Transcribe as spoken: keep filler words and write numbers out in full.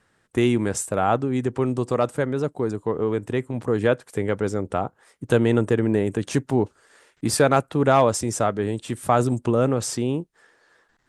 o mestrado e depois no doutorado foi a mesma coisa. Eu, co- eu entrei com um projeto que tem que apresentar e também não terminei. Então, tipo, isso é natural, assim, sabe? A gente faz um plano assim